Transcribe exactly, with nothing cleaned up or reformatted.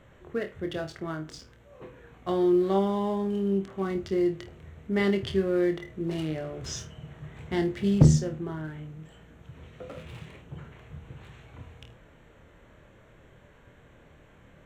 Quit for just once. Own long, pointed, manicured nails and peace of mind.